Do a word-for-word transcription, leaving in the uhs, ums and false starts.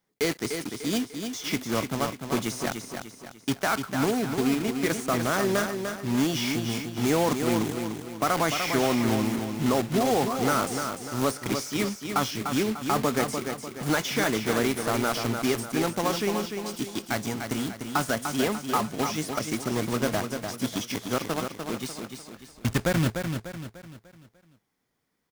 Это стихи с четвёртого по десятый. Итак, мы были персонально нищими, мертвыми, порабощенными, но Бог нас воскресил, оживил, обогатил. Вначале говорится о нашем бедственном положении, стихи один три, а затем о Божьей спасительной благодати, стихи с четвёртого по десятый.